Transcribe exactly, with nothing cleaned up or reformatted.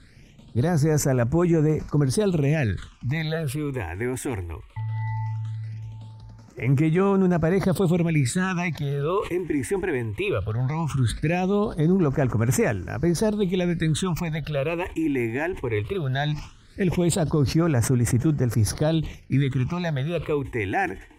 Gracias al apoyo de Comercial Real de la ciudad de Osorno. En Quellón, una pareja fue formalizada y quedó en prisión preventiva por un robo frustrado en un local comercial. A pesar de que la detención fue declarada ilegal por el tribunal, el juez acogió la solicitud del fiscal y decretó la medida cautelar